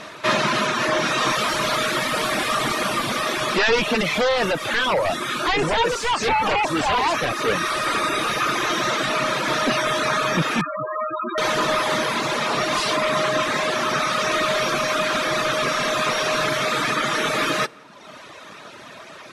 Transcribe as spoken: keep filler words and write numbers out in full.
You know, you can hear the power. And what a secret results, Catherine.